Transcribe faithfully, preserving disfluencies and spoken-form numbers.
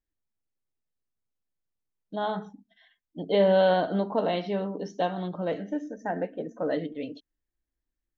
Nossa, eu- no colégio eu estudava num colégio, não sei se você sabe aqueles colégios de vinte.